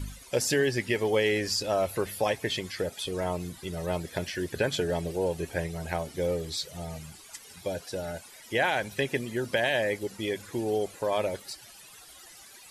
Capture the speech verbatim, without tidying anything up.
a series of giveaways uh, for fly fishing trips around, you know, around the country, potentially around the world, depending on how it goes. Um, but uh, yeah, I'm thinking your bag would be a cool product